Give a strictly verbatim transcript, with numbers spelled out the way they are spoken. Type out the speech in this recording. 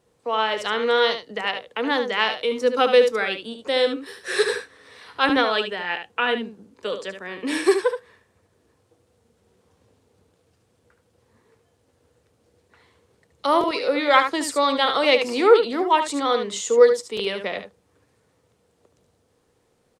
wise, I'm not that I'm not that into puppets where I eat them. I'm not like that. I'm built different. Oh, you're actually scrolling down. Oh yeah, because you're you're watching on Shorts feed. Okay.